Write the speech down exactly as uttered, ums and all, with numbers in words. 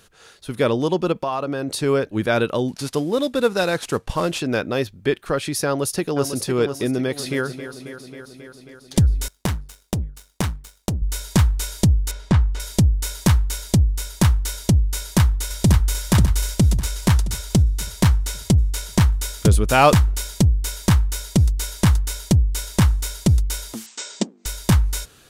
So we've got a little bit of bottom end to it. We've added a, just a little bit of that extra punch and that nice bit crushy sound. Let's take a listen to it in the mix here. Because without